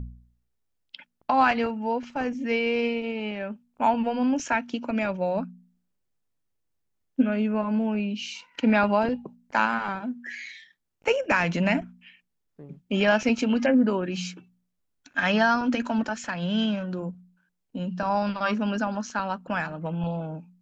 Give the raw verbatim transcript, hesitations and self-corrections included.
Olha, eu vou fazer. Vamos vamos almoçar aqui com a minha avó. Nós vamos. Que minha avó tá. Tem idade, né? Sim. E ela sente muitas dores. Aí ela não tem como tá saindo. Então nós vamos almoçar lá com ela. Vamos